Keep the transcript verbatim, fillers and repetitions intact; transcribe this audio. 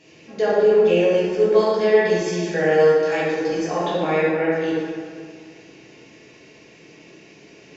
W. Daly, football player D C Farrell, titled his autobiography.